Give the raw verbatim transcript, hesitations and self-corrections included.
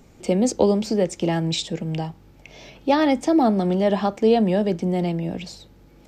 temiz olumsuz etkilenmiş durumda. Yani tam anlamıyla rahatlayamıyor ve dinlenemiyoruz.